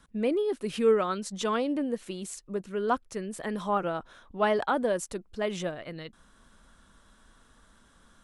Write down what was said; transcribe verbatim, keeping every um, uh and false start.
Many of the Hurons joined in the feast with reluctance and horror, while others took pleasure in it.